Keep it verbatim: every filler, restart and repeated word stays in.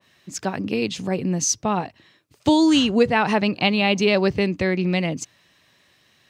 It's got engaged right in this spot, fully without having any idea within thirty minutes.